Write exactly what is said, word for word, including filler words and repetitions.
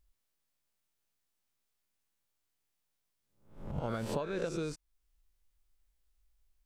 Oh, mein Vorbild, das ist